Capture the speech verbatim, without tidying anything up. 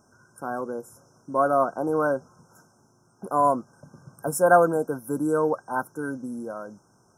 childish. But, uh, anyway, um, I said I would make a video after the, uh,